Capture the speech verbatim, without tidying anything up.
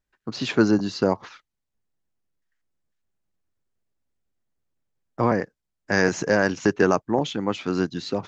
Comme si je faisais du surf. Ouais. Euh, c'est- elle, c'était la planche et moi, je faisais du surf